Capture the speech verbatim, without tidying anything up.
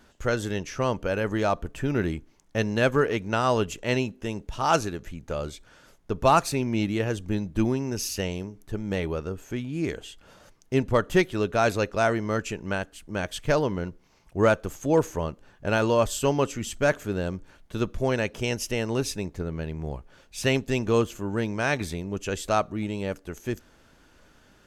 President Trump at every opportunity and never acknowledge anything positive he does, the boxing media has been doing the same to Mayweather for years. In particular, guys like Larry Merchant and Max, Max Kellerman were at the forefront, and I lost so much respect for them to the point I can't stand listening to them anymore. Same thing goes for Ring Magazine, which I stopped reading after fifty.